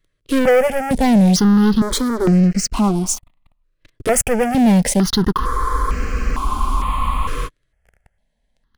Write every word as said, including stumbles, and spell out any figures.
He loaded him with honors and made him chamberlain of his palace, thus giving him access to the